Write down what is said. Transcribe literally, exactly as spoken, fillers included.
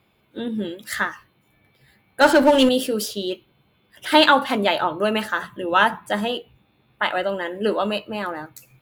อือฮึค่ะก็คือพรุ่งนี้มีคิวชีตให้เอาแผ่นใหญ่ออกด้วยไหมคะหรือว่าจะให้แปะไว้ตรงนั้นหรือว่าไม่ไม่เอาแล้ว